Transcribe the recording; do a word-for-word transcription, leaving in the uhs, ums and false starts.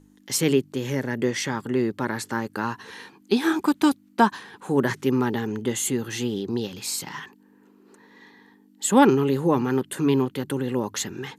selitti herra de Charlie parasta aikaa. Ihanko totta, huudahti Madame de Surgy mielissään. Swan oli huomannut minut ja tuli luoksemme.